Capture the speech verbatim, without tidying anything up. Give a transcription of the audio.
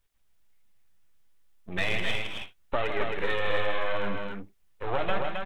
ماشي. طيب آه وانا